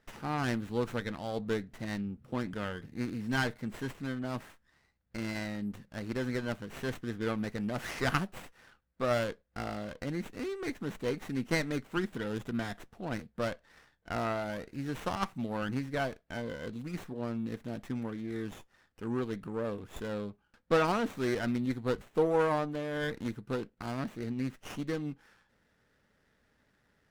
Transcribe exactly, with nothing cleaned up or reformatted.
times looks like an all Big Ten point guard. He's not consistent enough, and uh, he doesn't get enough assists because we don't make enough shots. But uh, and, he's, and he makes mistakes, and he can't make free throws to Mac's point. But uh, he's a sophomore, and he's got uh, at least one, if not two more years to really grow. So, but honestly, I mean, you could put Thor on there. You could put honestly, and Cheatham.